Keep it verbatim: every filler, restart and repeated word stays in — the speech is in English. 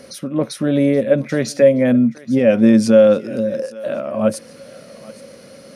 It looks really interesting, and yeah, there's a. Uh, uh, I